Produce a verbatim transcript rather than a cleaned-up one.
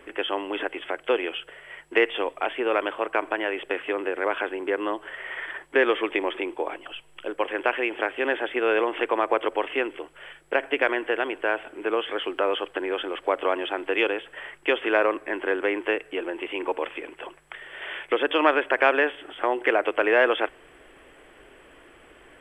y que son muy satisfactorios. De hecho, ha sido la mejor campaña de inspección de rebajas de invierno de los últimos cinco años. El porcentaje de infracciones ha sido del once coma cuatro por ciento, prácticamente la mitad de los resultados obtenidos en los cuatro años anteriores, que oscilaron entre el veinte y el veinticinco por ciento. Los hechos más destacables son que la totalidad de los